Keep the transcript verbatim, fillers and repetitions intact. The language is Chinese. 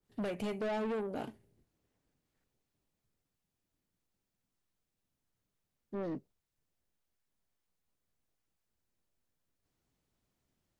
每天都要用的。嗯。